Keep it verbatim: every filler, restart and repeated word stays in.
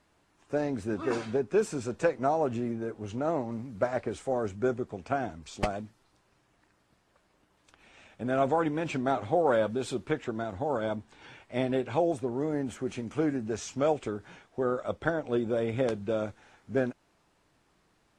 things that, that, that this is a technology that was known back as far as biblical times. Slide. And then I've already mentioned Mount Horeb. This is a picture of Mount Horeb, and it holds the ruins which included this smelter where apparently they had uh, been